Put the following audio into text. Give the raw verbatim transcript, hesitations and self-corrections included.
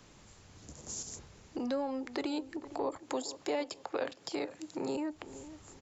дом три корпус пять квартиры нет